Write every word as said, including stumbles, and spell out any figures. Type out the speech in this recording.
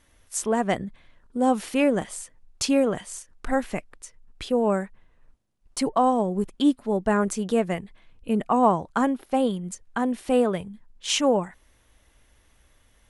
Slevin, love fearless, tearless, perfect, pure, to all with equal bounty given, in all unfeigned, unfailing, sure.